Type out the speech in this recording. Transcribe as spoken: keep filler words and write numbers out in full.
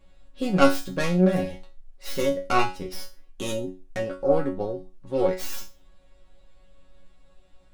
"He must have been mad," said Artis in an audible voice.